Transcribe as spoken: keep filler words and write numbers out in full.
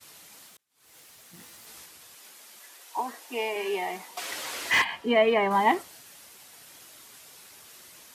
Oke, iya. Iya iya, emang kan?